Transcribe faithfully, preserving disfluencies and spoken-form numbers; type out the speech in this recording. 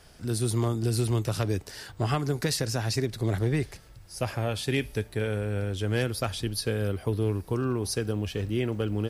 لزوز من... لزوز منتخبات. محمد المكشر صحة شريبتكم، مرحبا بك. صحة شريبتك جمال وصحة شريبة الحضور الكل والسادة المشاهدين. وبالمناسبة